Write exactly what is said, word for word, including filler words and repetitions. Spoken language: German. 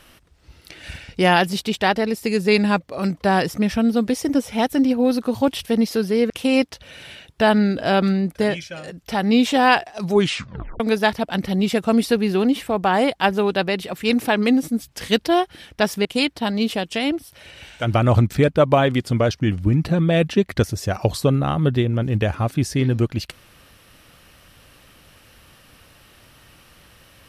Ja, als ich die Starterliste gesehen habe und da ist mir schon so ein bisschen das Herz in die Hose gerutscht, wenn ich so sehe, Kate, dann ähm, der Tanisha. Tanisha, wo ich schon gesagt habe, an Tanisha komme ich sowieso nicht vorbei. Also da werde ich auf jeden Fall mindestens Dritte. Das wäre Kate, Tanisha, James. Dann war noch ein Pferd dabei, wie zum Beispiel Winter Magic. Das ist ja auch so ein Name, den man in der Hafi-Szene wirklich